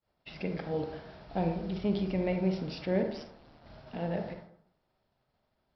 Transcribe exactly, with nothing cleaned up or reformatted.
She's getting cold. Um, you think you can make me some strips out of that?